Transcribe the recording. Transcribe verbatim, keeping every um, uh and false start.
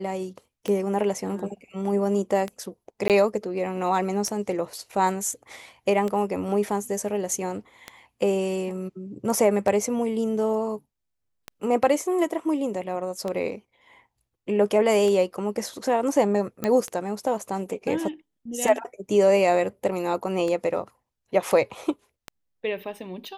y que una relación como que muy bonita, su- creo que tuvieron, ¿no? Al menos ante los fans, eran como que muy fans de esa relación. Em, no sé, me parece muy lindo, me parecen letras muy lindas, la verdad, sobre lo que habla de ella y como que, o sea, no sé, me, me gusta, me gusta bastante que Ah, fue ser mira, arrepentido de haber terminado con ella, pero ya fue. pero fue hace mucho.